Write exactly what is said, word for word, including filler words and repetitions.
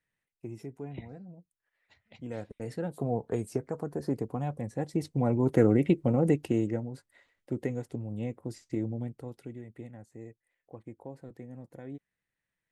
que sí se puede mover, ¿no? Y la verdad, eso era como, en cierta parte, si te pones a pensar, sí es como algo terrorífico, ¿no? De que, digamos, tú tengas tus muñecos y de un momento a otro ellos empiecen a hacer cualquier cosa o tengan otra vida.